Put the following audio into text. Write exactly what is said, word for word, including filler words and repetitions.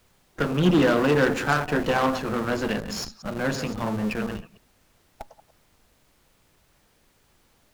The media later tracked her down to her residence, a nursing home in Germany.